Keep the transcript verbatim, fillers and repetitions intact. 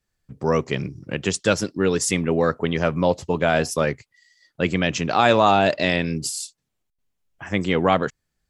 broken. It just doesn't really seem to work when you have multiple guys like, like you mentioned, Ilott, and I think, you know, Robert